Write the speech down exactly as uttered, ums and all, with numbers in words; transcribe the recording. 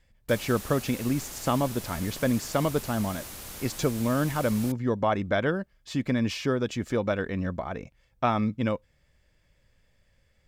that you're approaching at least some of the time, you're spending some of the time on it, is to learn how to move your body better so you can ensure that you feel better in your body. Um, you know,